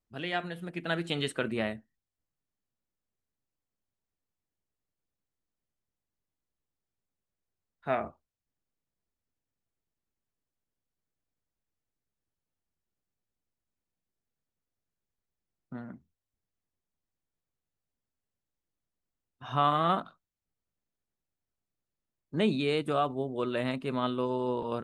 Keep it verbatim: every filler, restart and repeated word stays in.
भले ही आपने उसमें कितना भी चेंजेस कर दिया है। हाँ। हम्म। हाँ। नहीं, ये जो आप वो बोल रहे हैं कि मान लो